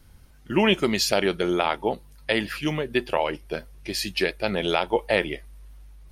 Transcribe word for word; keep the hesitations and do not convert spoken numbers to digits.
L'unico emissario del lago è il fiume Detroit che si getta nel lago Erie.